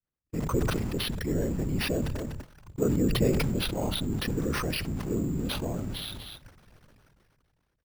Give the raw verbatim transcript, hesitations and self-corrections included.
It quickly disappeared, and he said, "Will you take Miss Lawson to the refreshment room, Miss Lawrence?"